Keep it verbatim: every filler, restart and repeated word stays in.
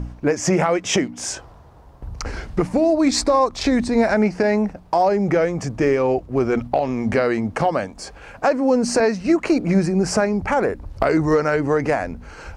Let's see how it shoots. Before we start shooting at anything, I'm going to deal with an ongoing comment. Everyone says you keep using the same pellet over and over again.